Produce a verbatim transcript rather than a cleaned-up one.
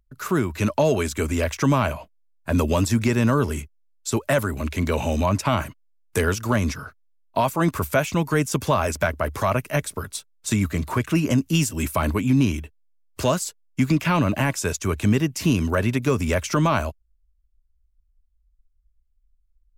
crew can always go the extra mile, and the ones who get in early so everyone can go home on time. There's Grainger, offering professional-grade supplies backed by product experts so you can quickly and easily find what you need. Plus, you can count on access to a committed team ready to go the extra mile.